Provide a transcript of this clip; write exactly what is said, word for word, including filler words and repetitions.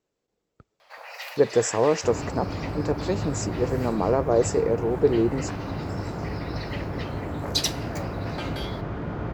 Wird der Sauerstoff knapp, unterbrechen sie ihre normalerweise aerobe Lebensweise.